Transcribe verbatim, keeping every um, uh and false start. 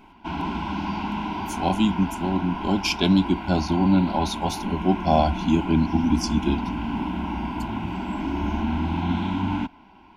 Vorwiegend wurden deutschstämmige Personen aus Osteuropa hierin umgesiedelt.